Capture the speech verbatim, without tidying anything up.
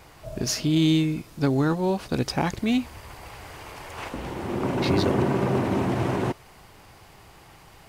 Is he the werewolf that attacked me? She's open.